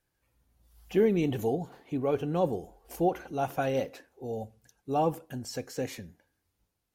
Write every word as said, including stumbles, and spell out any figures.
During the interval, he wrote a novel, "Fort Lafayette, or Love and Secession".